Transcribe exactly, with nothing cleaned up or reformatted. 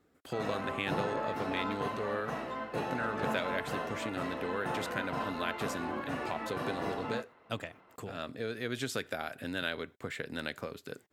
pulled on the handle of a manual door opener without actually pushing on the door. It just kind of unlatches and, and pops open a little bit. Okay, cool. Um, it, it was just like that, and then I would push it, and then I closed it.